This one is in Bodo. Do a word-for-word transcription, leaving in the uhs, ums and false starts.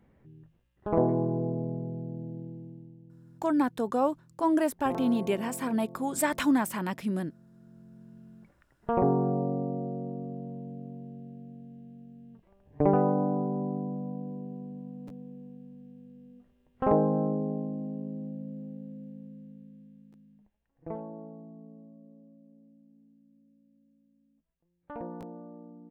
कर्नाटकआव कंग्रेस पार्टीनि देरहासारनायखौ जाथावना सानाखैमोन।